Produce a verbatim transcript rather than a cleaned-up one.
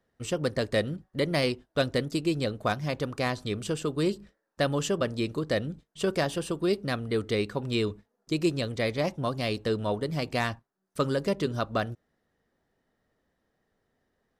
Sát Bình Tân tỉnh, đến nay toàn tỉnh chỉ ghi nhận khoảng hai trăm ca nhiễm sốt xuất huyết. Tại một số bệnh viện của tỉnh, số ca sốt xuất huyết nằm điều trị không nhiều, chỉ ghi nhận rải rác mỗi ngày từ một đến hai ca. Phần lớn các trường hợp bệnh